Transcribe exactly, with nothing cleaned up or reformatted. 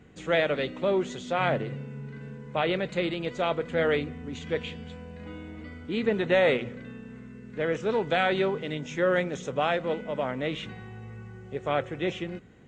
threat of a closed society by imitating its arbitrary restrictions. Even today, there is little value in ensuring the survival of our nation if our tradition